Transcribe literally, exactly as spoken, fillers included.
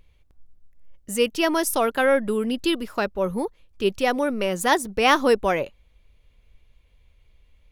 যেতিয়া মই চৰকাৰৰ দুৰ্নীতিৰ বিষয়ে পঢ়োঁ তেতিয়া মোৰ মেজাজ বেয়া হৈ পৰে।